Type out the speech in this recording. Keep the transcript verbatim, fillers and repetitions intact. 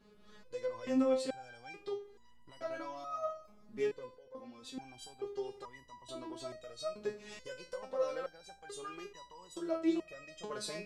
de que nos hayan dado el cierre del evento. La carrera va viento en popa, como decimos nosotros, todo está bien, están pasando cosas interesantes. Y aquí estamos para darle las gracias personalmente a todos esos latinos que han dicho presente